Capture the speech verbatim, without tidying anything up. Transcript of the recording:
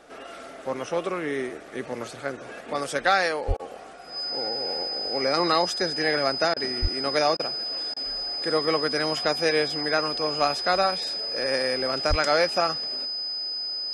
por nosotros y, y por nuestra gente. Cuando se cae o, o, o le dan una hostia se tiene que levantar y, y no queda otra. Creo que lo que tenemos que hacer es mirarnos todos a las caras, eh, levantar la cabeza